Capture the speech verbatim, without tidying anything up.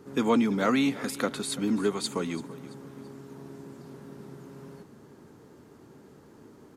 The one you marry has got to swim rivers for you.